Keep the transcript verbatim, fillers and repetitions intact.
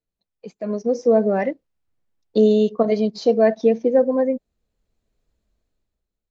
Estamos no sul agora. E quando a gente chegou aqui, eu fiz algumas